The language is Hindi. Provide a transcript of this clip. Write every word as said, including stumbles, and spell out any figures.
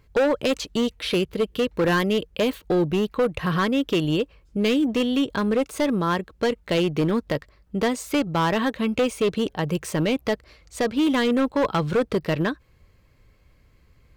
ओ एच ई क्षेत्र के पुराने एफ ओ बी को ढहाने के लिए नई दिल्ली अमृतसर मार्ग पर कई दिनों तक दस से बारह घंटे से भी अधिक समय तक सभी लाइनों को अवरुद्ध करना